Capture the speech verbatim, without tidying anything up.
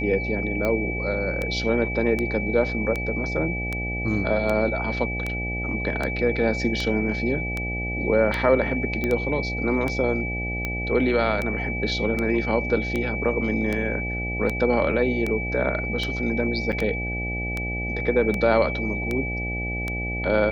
ديّة، يعني لو آآ الشغلانة التانية دي كانت بضِعف المرتب مثلًا، إمم. آآ لأ هافكّر، ممكن أ كده، كده هاسيب الشغلانة اللي أنا فيها واحاول أحب الجديدة وخلاص، إنّما مثلًا تقول لي بقى أنا باحب الشغلانة دي فهافضل فيها برغم إن مرتبها قليل وبتاع، باشوف إن ده مش ذكاء، أنت كده بتضيّع وقت ومجهود آآ